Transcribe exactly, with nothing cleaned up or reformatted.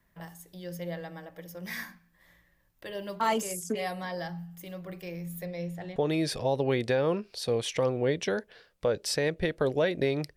y yo sería la mala persona. Pero no I porque see. sea mala, sino porque se me sale. twenties all the way down, so strong wager. But Sandpaper Lightning